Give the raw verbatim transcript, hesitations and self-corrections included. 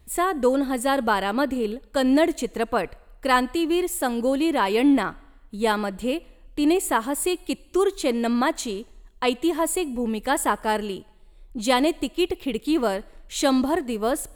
चा दोन हजार बारा मधील कन्नड चित्रपट क्रांतिवीर संगोली रायण्णा यामध्ये तिने साहसी कित्तूर चेन्नम्माची ऐतिहासिक भूमिका साकारली, ज्याने तिकीट खिडकीवर शंभर दिवस